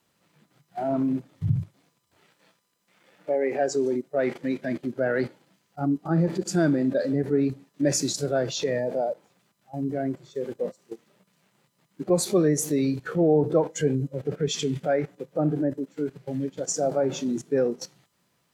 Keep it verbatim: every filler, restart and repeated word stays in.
Um, Barry has already prayed for me. Thank you, Barry. Um, I have determined that in every message that I share, that I'm going to share the gospel. The gospel is the core doctrine of the Christian faith, the fundamental truth upon which our salvation is built.